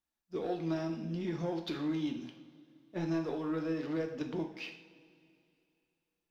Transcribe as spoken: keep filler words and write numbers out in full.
The old man knew how to read and had already read the book.